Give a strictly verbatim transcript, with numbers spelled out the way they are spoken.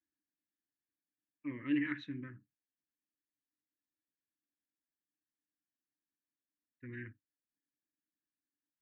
آه، أنهي أحسن بقى؟ تمام.